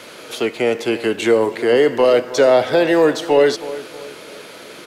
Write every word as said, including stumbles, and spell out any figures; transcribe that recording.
So I can't take a joke, eh? But uh, anyways, boys.